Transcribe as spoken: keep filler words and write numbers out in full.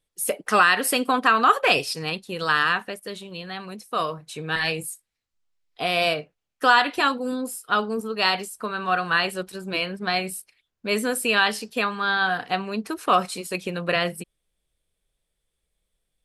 Se- Claro, sem contar o Nordeste, né? Que lá a festa junina é muito forte, mas é claro que alguns, alguns lugares comemoram mais, outros menos, mas mesmo assim eu acho que é uma é muito forte isso aqui no Brasil.